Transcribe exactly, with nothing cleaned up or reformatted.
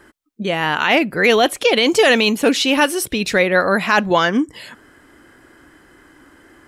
Yeah, I agree. Let's get into it. I mean, so she has a speechwriter, or had one.